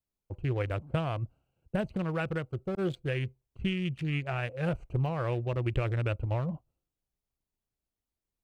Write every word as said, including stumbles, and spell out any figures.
T O A dot com. That's going to wrap it up for Thursday. T G I F tomorrow. What are we talking about tomorrow?